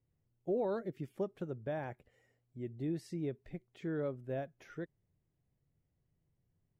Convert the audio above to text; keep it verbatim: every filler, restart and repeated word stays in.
Or if you flip to the back, you do see a picture of that trick